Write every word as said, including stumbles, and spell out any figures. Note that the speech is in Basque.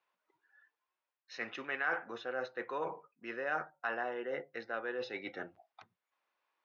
Zentzumenak gozarazteko bidea, hala ere, ez da berez egiten.